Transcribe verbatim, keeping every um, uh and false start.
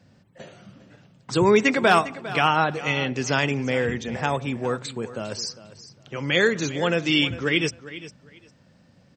So when we think about God and designing marriage and how he works with us, you know, marriage is one of the greatest